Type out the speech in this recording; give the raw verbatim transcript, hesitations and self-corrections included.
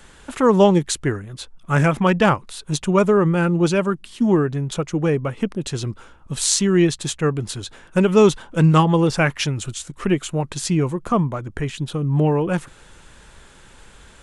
After a long experience, I have my doubts as to whether a man was ever cured in such a way by hypnotism of serious disturbances and of those anomalous actions which the critics want to see overcome by the patient's own moral effort.